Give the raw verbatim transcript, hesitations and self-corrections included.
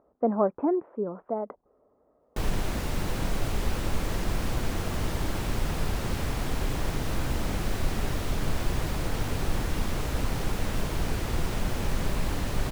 Then Hortensio said,